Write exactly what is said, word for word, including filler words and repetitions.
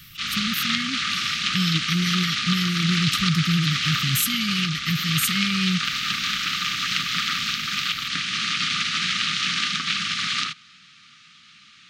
sort of thing. Um, and then that when we were told to go to the F S A, the F S A